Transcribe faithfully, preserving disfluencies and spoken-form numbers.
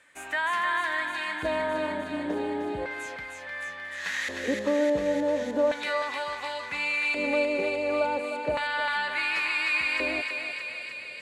І плинеш до нього в обійми ласкаві.